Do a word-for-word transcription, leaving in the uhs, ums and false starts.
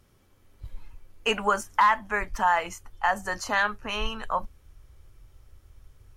It was advertised as the champagne of